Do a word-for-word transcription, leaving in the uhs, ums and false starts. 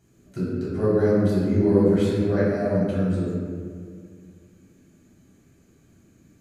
the, the programs that you are overseeing right now in terms of